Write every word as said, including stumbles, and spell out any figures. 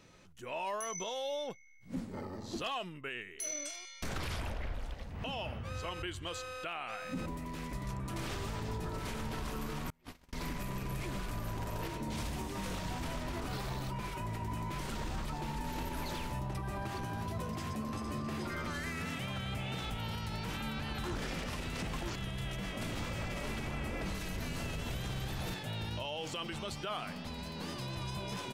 Adorable zombie. All zombies must die. All zombies must die.